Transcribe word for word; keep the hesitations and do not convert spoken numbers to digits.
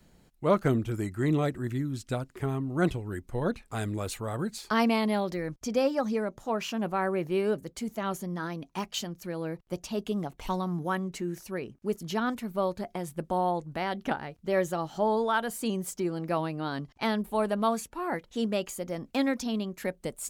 Welcome to the Greenlight Reviews dot com Rental Report. I'm Les Roberts. I'm Ann Elder. Today you'll hear a portion of our review of the two thousand nine action thriller, The Taking of Pelham one two three, with John Travolta as the bald bad guy. There's a whole lot of scene stealing going on, and for the most part, he makes it an entertaining trip that